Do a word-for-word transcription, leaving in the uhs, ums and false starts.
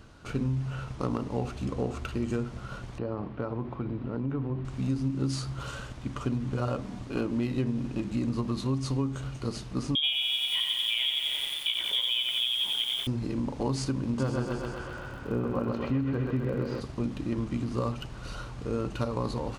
finden, weil man auf die Aufträge der Werbekunden angewiesen ist. Die Printmedien gehen sowieso zurück, das wissen wir eben aus dem Internet, weil es vielfältiger ist und eben wie gesagt teilweise auch